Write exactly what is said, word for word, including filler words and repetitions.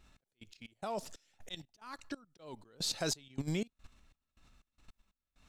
F H E Health, and Doctor Dogres has a unique